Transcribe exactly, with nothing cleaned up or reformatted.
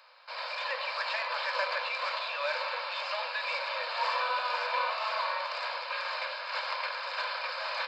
cinquecentosettantacinque kilohertz in onde medie.